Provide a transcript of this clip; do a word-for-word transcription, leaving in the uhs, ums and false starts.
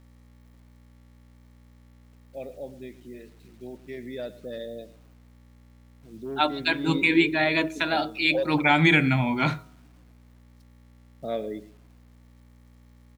और अब देखिए दो के भी आता है, दो अब अगर दो के बी का आएगा तो साला एक प्रोग्राम ही रन होगा। हाँ भाई